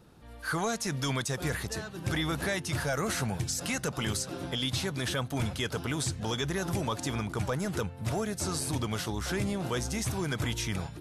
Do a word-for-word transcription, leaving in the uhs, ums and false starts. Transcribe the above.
Хватит думать о перхоти. Привыкайте к хорошему с Keto Plus. Лечебный шампунь Keto Plus благодаря двум активным компонентам борется с зудом и шелушением, воздействуя на причину.